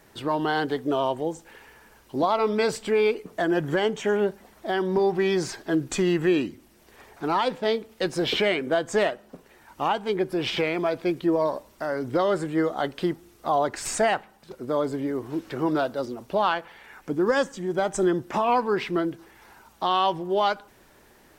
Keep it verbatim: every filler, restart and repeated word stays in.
romantic novels, a lot of mystery and adventure and movies and T V. And I think it's a shame. That's it. I think it's a shame. I think you all, uh, those of you, I keep, I'll accept those of you who, to whom that doesn't apply, but the rest of you, that's an impoverishment of what